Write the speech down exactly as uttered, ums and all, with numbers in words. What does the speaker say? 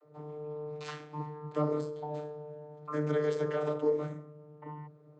Brothers, entrega esta carta à tua mãe.